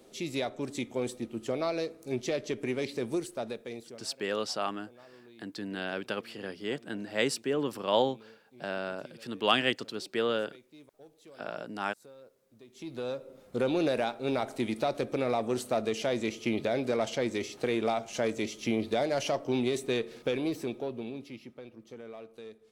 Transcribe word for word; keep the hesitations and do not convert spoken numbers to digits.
Decizia Curții Constituționale în ceea ce privește vârsta de pensionare. Te spelen samen en toen uh, heb ik daarop gereageerd en hij speelde vooral. Uh, ik vind het belangrijk dat we spelen uh, naar. Decidă rămânerea în activitate până la vârsta de șaizeci și cinci de ani, de la șaizeci și trei la șaizeci și cinci de ani, așa cum este permis în Codul Muncii și pentru celelalte